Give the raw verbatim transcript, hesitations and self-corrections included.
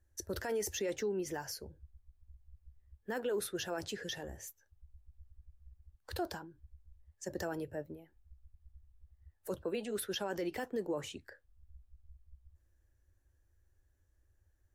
Spotkanie z przyjaciółmi z lasu. Nagle usłyszała cichy szelest. Kto tam? Zapytała niepewnie. W odpowiedzi usłyszała delikatny głosik.